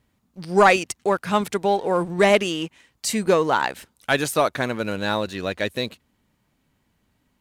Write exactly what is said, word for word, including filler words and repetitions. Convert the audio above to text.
right or comfortable or ready to go live. I just thought kind of an analogy. Like, I think